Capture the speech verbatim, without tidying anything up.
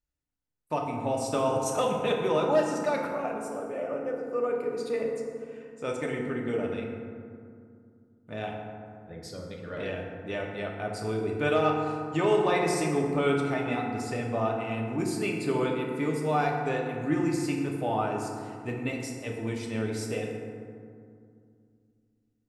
fucking hostile or something. They'll be like, where's this guy crying? It's like, man, I never thought I'd get his chance. So it's going to be pretty good, I think. Yeah. I think so. I think you're right. Yeah, yeah, yeah, absolutely. But uh, your latest single, Purge, came out in December, and listening to it, it feels like that it really signifies the next evolutionary step